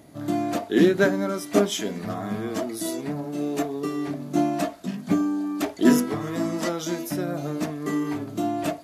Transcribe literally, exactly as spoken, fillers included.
і день розпочинає знову із боєм за життя.